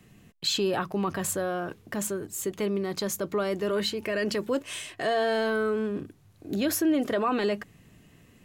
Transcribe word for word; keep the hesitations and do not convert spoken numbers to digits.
Și acum, ca să, ca să se termine această ploaie de roșii care a început, eu sunt dintre mamele